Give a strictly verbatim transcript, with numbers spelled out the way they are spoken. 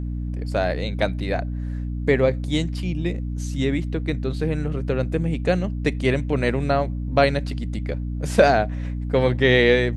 o sea, en cantidad. Pero aquí en Chile sí he visto que entonces en los restaurantes mexicanos te quieren poner una vaina chiquitica. O sea, como que